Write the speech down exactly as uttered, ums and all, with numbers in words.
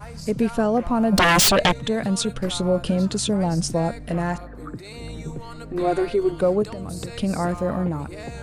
It befell upon a day Sir Ector and Sir Percival came to Sir Launcelot and asked him whether he would go with them unto King Arthur or not.